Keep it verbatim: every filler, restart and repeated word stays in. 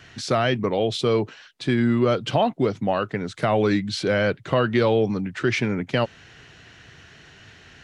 side, but also to uh, talk with Mark and his colleagues at Cargill and the Nutrition and Account